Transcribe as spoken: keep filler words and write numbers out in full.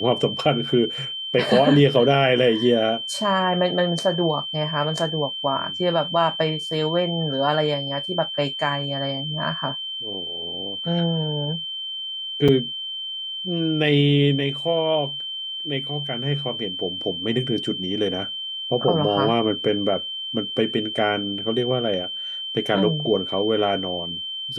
ความสำคัญคือไปเคาะเรียกเขาได้อะไรอย่างเงี้ยใช่มันมันสะดวกไงคะมันสะดวกกว่าที่แบบว่าไปเซเว่นหรืออะไรอย่างเงี้ยที่แบบไกลๆอะไรอย่างเงี้ยค่ะโอ้อืมคือในในข้อในข้อการให้ความเห็นผมผมไม่นึกถึงจุดนี้เลยนะเพราะผมเอาเหรอคะมองว่ามันเป็นแบบมันไปเป็นการเขาเรียกว่าอะไรอ่ะเป็นการรบกวนอืมเขาเวลานอน